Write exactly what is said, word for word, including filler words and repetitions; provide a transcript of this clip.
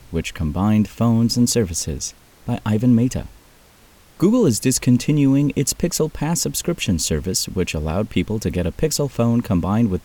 which combined phones and services, by Ivan Mehta. Google is discontinuing its Pixel Pass subscription service, which allowed people to get a Pixel phone combined with